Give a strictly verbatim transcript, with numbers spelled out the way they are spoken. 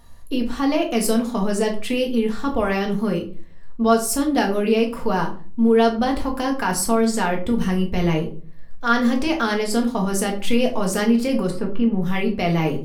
ইফালে এজন সহযাত্ৰীয়ে ঈৰ্ষাপৰায়ণ হৈ বচ্চন ডাঙৰীয়াই খোৱা মুৰাব্বা থকা কাঁচৰ জাৰটো ভাঙি পেলায়, আনহাতে আন এজন সহযাত্ৰীয়ে অজানিতে গচকি মোহাৰি পেলায়।